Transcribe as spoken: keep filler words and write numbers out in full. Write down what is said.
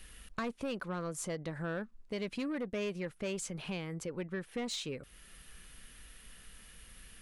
I think, Ronald said to her, that if you were to bathe your face and hands, it would refresh you.